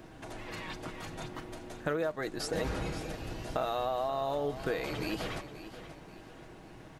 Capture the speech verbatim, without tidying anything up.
How do we operate this thing? Oh, baby.